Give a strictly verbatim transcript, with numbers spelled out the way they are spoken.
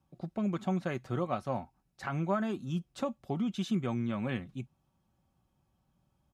국방부 청사에 들어가서 장관의 이첩 보류 지시 명령을 이